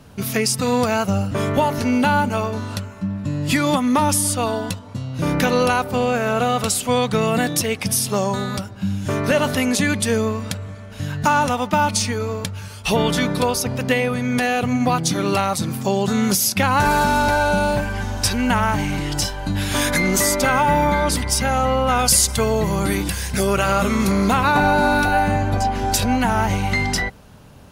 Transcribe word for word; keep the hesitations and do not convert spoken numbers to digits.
Face the weather, one thing I know, you are my soul. Got a life ahead of us, we're gonna take it slow. Little things you do, I love about you. Hold you close like the day we met and watch our lives unfold in the sky tonight. And the stars will tell our story, no doubt in my mind tonight.